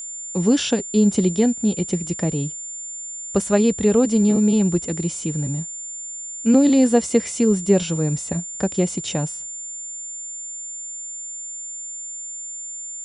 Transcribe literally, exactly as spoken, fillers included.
Выше и интеллигентнее этих дикарей. По своей природе не умеем быть агрессивными. Ну или изо всех сил сдерживаемся, как я сейчас.